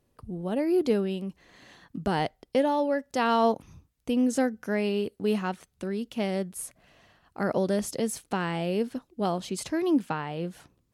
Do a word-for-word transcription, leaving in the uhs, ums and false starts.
what are you doing? But it all worked out. Things are great. We have three kids. Our oldest is five. Well, she's turning five.